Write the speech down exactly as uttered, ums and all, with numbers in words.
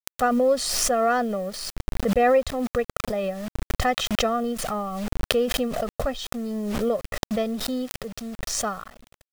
Vamos Serranos, the baritone bricklayer, touched Johnny's arm, gave him a questioning look, then heaved a deep sigh.